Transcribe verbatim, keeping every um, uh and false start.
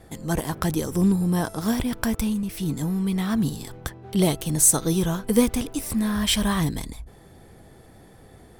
المرأة قد يظنهما غارقتين في نوم عميق، لكن الصغيرة ذات الاثنى عشر عاماً